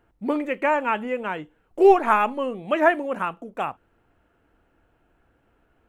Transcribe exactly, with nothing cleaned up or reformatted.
มึงจะแก้งานนี้ยังไงกูถามมึงไม่ใช่มึงมาถามกูกลับ